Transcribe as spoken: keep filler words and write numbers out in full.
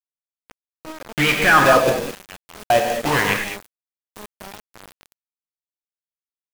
We found out that